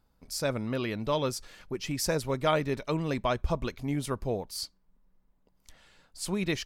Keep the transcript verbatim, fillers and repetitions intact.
seven million dollars, which he says were guided only by public news reports. Swedish